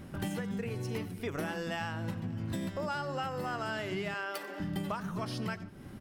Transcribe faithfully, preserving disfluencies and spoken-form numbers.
двадцать третьего февраля, ла-ла-ла-ла, я похож на